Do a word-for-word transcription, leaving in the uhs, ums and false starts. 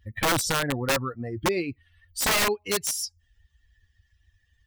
a cosign or whatever it may be. So it's